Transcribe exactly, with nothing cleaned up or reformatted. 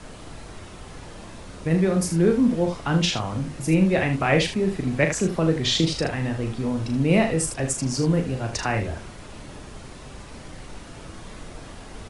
Wenn wir uns Löwenbruch anschauen, sehen wir ein Beispiel für die wechselvolle Geschichte einer Region, die mehr ist als die Summe ihrer Teile.